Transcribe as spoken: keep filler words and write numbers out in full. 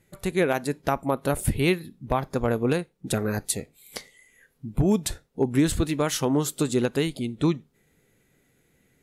থেকে রাজ্যের তাপমাত্রা ফের বাড়তে পারে বলে জানা যাচ্ছে। বুধ ও বৃহস্পতিবার সমস্ত জেলাতেই কিন্তু